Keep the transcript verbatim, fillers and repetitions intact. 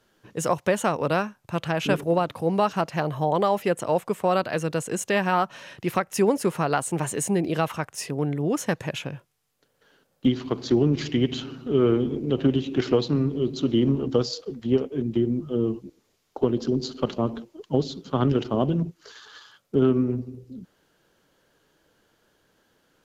Ist auch besser, oder? Parteichef ja. Robert Grumbach hat Herrn Hornauf jetzt aufgefordert, also das ist der Herr, die Fraktion zu verlassen. Was ist denn in Ihrer Fraktion los, Herr Peschel? Die Fraktion steht äh, natürlich geschlossen äh, zu dem, was wir in dem äh, Koalitionsvertrag ausverhandelt haben. Ähm,